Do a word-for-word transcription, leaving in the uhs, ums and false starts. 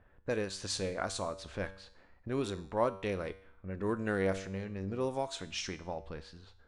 That is to say, I saw its effects, and it was in broad daylight, on an ordinary afternoon, in the middle of Oxford Street of all places.